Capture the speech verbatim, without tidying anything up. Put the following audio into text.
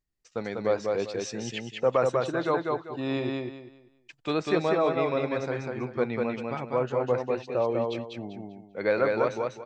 também do basquete, assim, assim tipo, tá bastante legal, legal porque tipo, toda, toda semana alguém manda mensagem no grupo animando, tipo, ah, bora jogar basquete e tal, e tipo, a galera gosta.